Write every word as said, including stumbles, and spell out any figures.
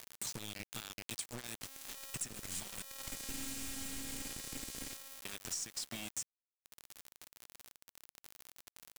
from, um, it's red, it's in Nirvana. Yeah, the six speeds.